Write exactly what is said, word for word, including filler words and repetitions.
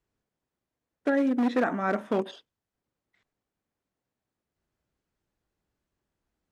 طيب ماشي، لأ ما أعرفهاش.